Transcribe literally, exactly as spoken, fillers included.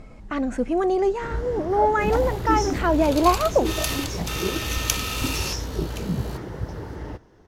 อ่านหนังสือพิมพ์วันนี้หรือยังรู้ไหมว่ามันกลายเป็นข่าวใหญ่ไปแล้ว